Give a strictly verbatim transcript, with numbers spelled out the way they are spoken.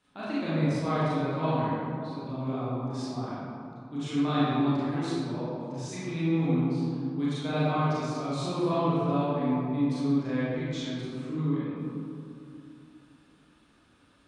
I think I'm inspired to that honor, said Manuel with a smile, which reminded Monte Cristoval of the sickly moods which bad artists are so fond of developing into their picture to fruition.